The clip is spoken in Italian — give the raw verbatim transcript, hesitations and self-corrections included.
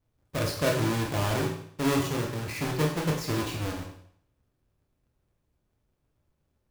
per scopi militari e non sono conosciute protezioni civili.